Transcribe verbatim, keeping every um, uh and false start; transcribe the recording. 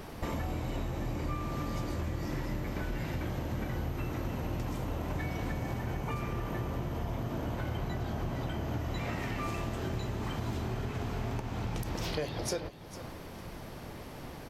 Okay, that's it.